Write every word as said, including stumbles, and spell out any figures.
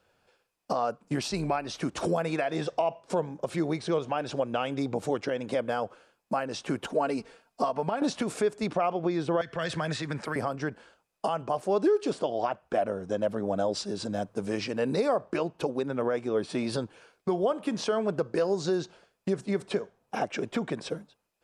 Uh, you're seeing minus two twenty. That is up from a few weeks ago. It was minus one ninety before training camp. Now minus two twenty. Uh, but minus two fifty probably is the right price, minus even three hundred on Buffalo. They're just a lot better than everyone else is in that division, and they are built to win in the regular season. The one concern with the Bills is you have, you have two, actually, two concerns.